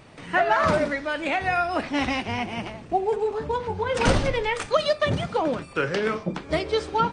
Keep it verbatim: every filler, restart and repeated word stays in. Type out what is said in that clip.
Hello, everybody. Hello. Wait, wait, wait, wait, wait, wait a minute. Where you think you going? The hell? They just walked